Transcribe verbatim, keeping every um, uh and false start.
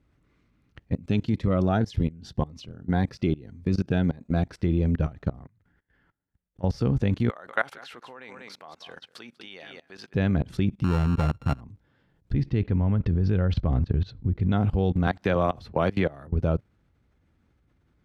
And thank you to our live stream sponsor, Mac Stadium. Visit them at mac stadium dot com. Also, thank you to our graphics recording sponsor, Fleet D M. Visit them at fleet d m dot com. Please take a moment to visit our sponsors. We could not hold MacDevOps Y V R without